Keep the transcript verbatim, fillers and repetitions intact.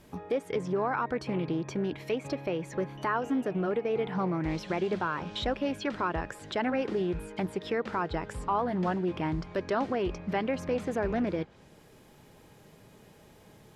This is your opportunity to meet face-to-face with thousands of motivated homeowners ready to buy. Showcase your products, generate leads, and secure projects all in one weekend. But don't wait, vendor spaces are limited.